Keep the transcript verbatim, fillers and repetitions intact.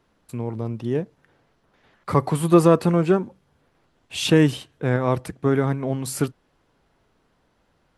oradan diye. Kakuzu da zaten hocam şey e, artık böyle hani onun sırt